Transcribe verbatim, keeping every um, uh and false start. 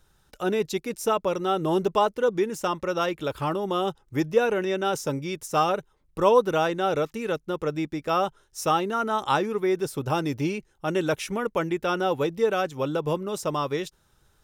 અને ચિકિત્સા પરના નોંધપાત્ર બિનસાંપ્રદાયિક લખાણોમાં વિદ્યારણ્યના સંગીત સાર, પ્રૌધ રાયના રતિરત્ન પ્રદીપિકા, સાયનાના આયુર્વેદ સુધાનિધિ અને લક્ષ્મણ પંડિતાના વૈદ્યરાજ વલ્લભમનો સમાવેશ